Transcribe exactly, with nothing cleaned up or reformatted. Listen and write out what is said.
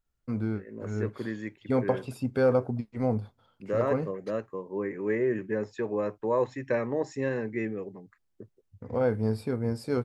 de, Oui, bien euh, sûr que les qui équipes. ont euh, participé à la Coupe du Monde. Tu la connais? D'accord, d'accord. Oui, oui, bien sûr. Ouais, toi aussi, tu es un ancien gamer, donc. Ouais, bien sûr, bien sûr.